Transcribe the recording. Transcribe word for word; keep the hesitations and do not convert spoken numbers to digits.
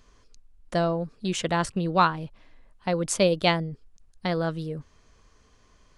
Though you should ask me why, I would say again, I love you.